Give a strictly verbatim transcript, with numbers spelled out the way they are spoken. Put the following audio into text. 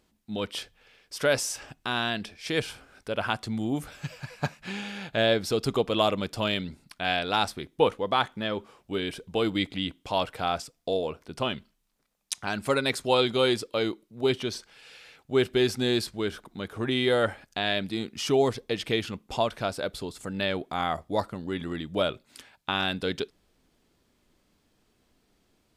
much stress and shit that I had to move. uh, so it took up a lot of my time uh, last week. But we're back now with bi-weekly podcasts all the time. And for the next while, guys, I with just with business, with my career, um, doing short educational podcast episodes for now are working really, really well. And I just